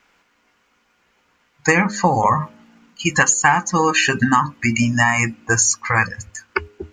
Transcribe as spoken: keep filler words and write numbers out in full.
Therefore, Kitasato should not be denied this credit.